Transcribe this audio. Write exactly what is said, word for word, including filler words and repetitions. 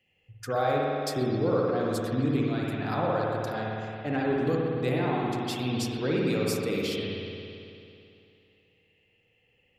drive to work. I was commuting like an hour at the time, and I would look down to change the radio station.